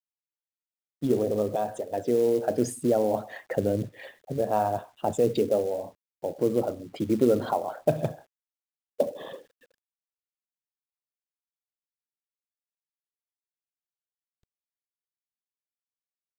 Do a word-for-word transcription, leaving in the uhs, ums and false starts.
有我有没有跟他讲，他就他就笑哦，可能可能他他现在觉得我我不是很体力不是很好啊。